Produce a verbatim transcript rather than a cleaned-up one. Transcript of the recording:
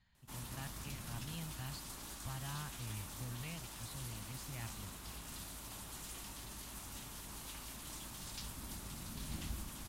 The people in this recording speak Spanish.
encontrar herramientas para eh, volver eso de desearlo.